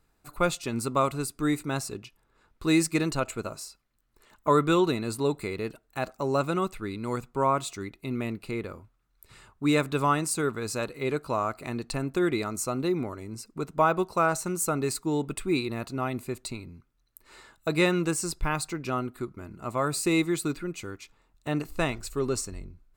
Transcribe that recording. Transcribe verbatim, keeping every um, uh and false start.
If you have questions about this brief message, please get in touch with us. Our building is located at eleven oh three North Broad Street in Mankato. We have divine service at eight o'clock and at ten thirty on Sunday mornings, with Bible class and Sunday school between at nine fifteen. Again, this is Pastor John Koopman of Our Savior's Lutheran Church, and thanks for listening.